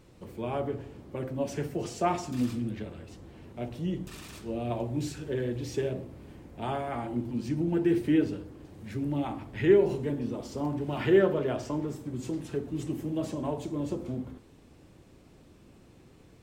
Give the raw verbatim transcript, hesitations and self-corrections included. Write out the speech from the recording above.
a Flávia, para que nós reforçássemos Minas Gerais. Aqui, alguns é, disseram, há inclusive uma defesa de uma reorganização, de uma reavaliação da distribuição dos recursos do Fundo Nacional de Segurança Pública.